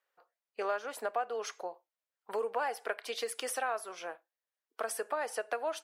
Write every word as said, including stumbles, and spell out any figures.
и ложусь на подушку. Вырубаюсь практически сразу же. Просыпаюсь от того, что